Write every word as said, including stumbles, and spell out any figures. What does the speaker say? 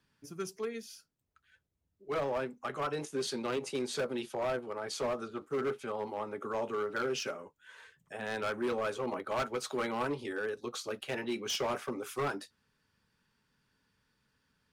into this, please? Well, I, I got into this in nineteen seventy-five when I saw the Zapruder film on the Geraldo Rivera show. And I realized, oh my God, what's going on here? It looks like Kennedy was shot from the front.